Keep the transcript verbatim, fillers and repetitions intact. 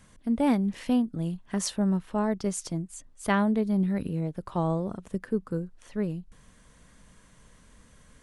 And then, faintly, as from a far distance, sounded in her ear the call of the cuckoo three.